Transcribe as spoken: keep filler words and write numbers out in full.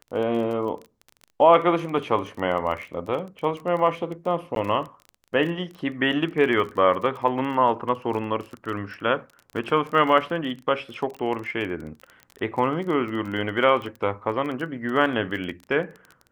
Ee, O arkadaşım da çalışmaya başladı. Çalışmaya başladıktan sonra belli ki belli periyotlarda halının altına sorunları süpürmüşler. Ve çalışmaya başlayınca ilk başta çok doğru bir şey dedin. Ekonomik özgürlüğünü birazcık daha kazanınca bir güvenle birlikte